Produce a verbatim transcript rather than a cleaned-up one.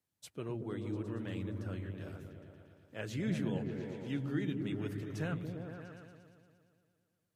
hospital where you would remain until your death. As usual, you greeted me with contempt.